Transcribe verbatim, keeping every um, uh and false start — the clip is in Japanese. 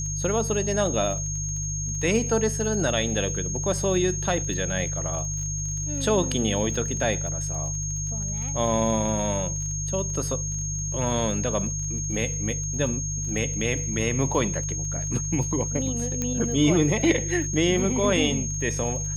それはそれでなんかデートでするんならいいんだろうけど、僕はそういうタイプじゃないから、うん、長期に置いときたいからさ。そうね。うーんちょっとそうんだからめめでもめめメームコインだっけもう一回ミームミームねミームコインってそ